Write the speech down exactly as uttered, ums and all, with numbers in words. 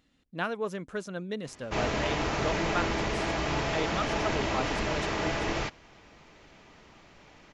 Now there was in prison a minister by the name of John the Baptist, made much trouble by his knowledge of preaching.